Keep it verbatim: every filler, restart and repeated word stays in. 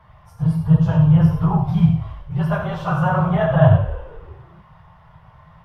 Styczeń jest drugi, dwudziesta pierwsza zero jeden.